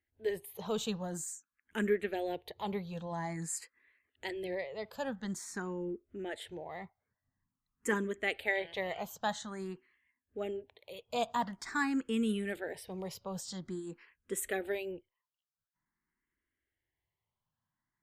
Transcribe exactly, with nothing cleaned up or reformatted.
the Hoshi was underdeveloped, underutilized, and there there could have been so much more done with that character, especially when at a time in a universe when we're supposed to be discovering